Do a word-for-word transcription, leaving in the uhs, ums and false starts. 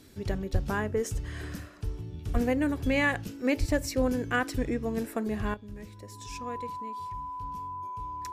wieder mit dabei bist. Und wenn du noch mehr Meditationen, Atemübungen von mir haben möchtest, scheu dich nicht.